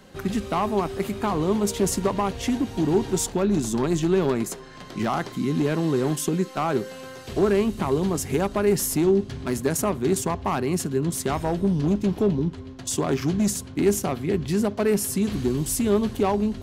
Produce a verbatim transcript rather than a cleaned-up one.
Acreditavam até que Calamas tinha sido abatido por outras coalizões de leões, já que ele era um leão solitário. Porém, Calamas reapareceu, mas dessa vez sua aparência denunciava algo muito incomum. Sua juba espessa havia desaparecido, denunciando que algo